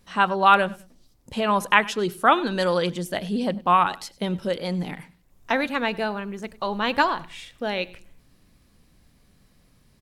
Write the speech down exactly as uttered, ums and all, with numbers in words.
have a lot of panels actually from the Middle Ages that he had bought and put in there. Every time I go, and I'm just like, oh my gosh, like